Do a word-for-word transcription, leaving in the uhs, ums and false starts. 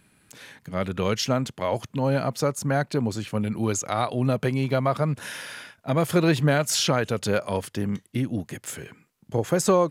Gerade Deutschland braucht neue Absatzmärkte, muss sich von den U S A unabhängiger machen. Aber Friedrich Merz scheiterte auf dem E U-Gipfel. Professor